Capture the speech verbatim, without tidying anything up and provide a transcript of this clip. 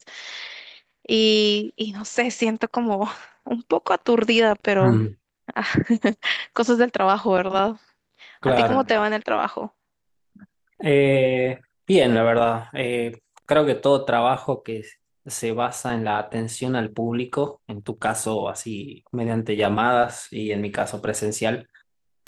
Y, y no sé, siento como un poco aturdida, pero Mm, ah, cosas del trabajo, ¿verdad? ¿A ti cómo claro. te va en el trabajo? Eh, bien, la verdad. Eh, creo que todo trabajo que se basa en la atención al público, en tu caso así mediante llamadas y en mi caso presencial,